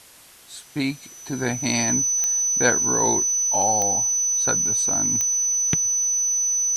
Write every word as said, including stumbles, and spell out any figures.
"Speak to the hand that wrote all," said the sun.